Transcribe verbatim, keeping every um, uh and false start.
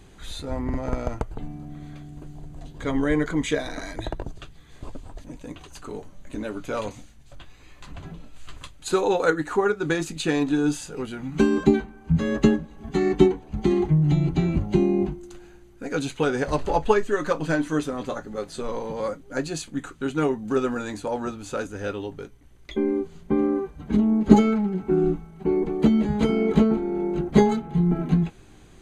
some uh, come rain or come shine. I think that's cool. I can never tell. So I recorded the basic changes. It was a, I think I'll just play the. I'll, I'll play through a couple times first, and I'll talk about. So uh, I just rec there's no rhythm or anything, so I'll rhythmicize the head a little bit.